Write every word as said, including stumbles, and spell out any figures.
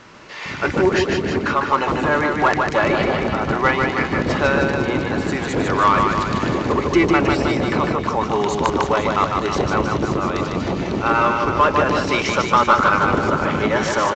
Unfortunately, come on a very wet day, uh, the rain turned in as soon as we arrived, but we did manage to see a couple of condors on the way up this mountainside. Uh, we might be able to see some other animals that are here, so